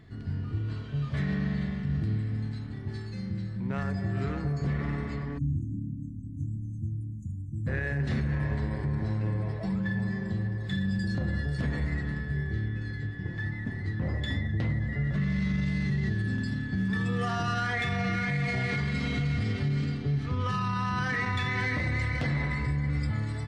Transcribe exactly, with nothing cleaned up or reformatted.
Not blue anymore. Fly, fly.